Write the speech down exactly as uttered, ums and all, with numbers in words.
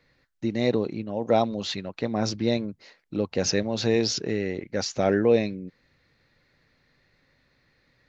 dinero y no ahorramos, sino que más bien lo que hacemos es eh, gastarlo en,